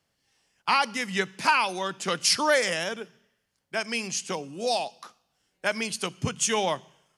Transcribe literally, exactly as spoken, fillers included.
I give you power to tread. That means to walk. That means to put your